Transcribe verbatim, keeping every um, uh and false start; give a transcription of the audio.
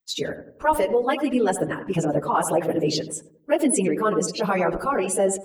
year. Profit will likely be less than that because of other costs like renovations. Redfin senior economist Shahryar Bukhari says